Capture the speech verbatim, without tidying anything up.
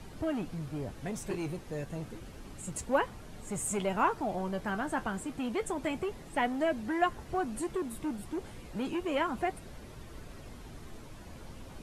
pas les U V A. Même si tu as les vitres euh, teintées? C'est quoi? C'est l'erreur qu'on a tendance à penser. Tes vitres sont teintées, ça ne bloque pas du tout, du tout, du tout. Les U V A, en fait,